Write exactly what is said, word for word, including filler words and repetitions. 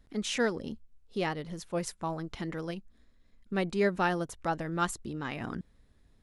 And surely, he added, his voice falling tenderly, my dear Violet's brother must be my own.